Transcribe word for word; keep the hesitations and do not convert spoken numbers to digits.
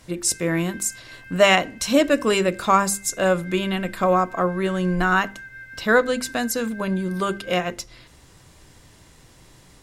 experience that typically the costs of being in a co-op are really not terribly expensive when you look at